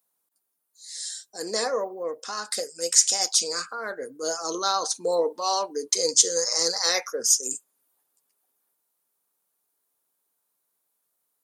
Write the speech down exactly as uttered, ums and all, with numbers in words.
A narrower pocket makes catching harder, but allows more ball retention and accuracy.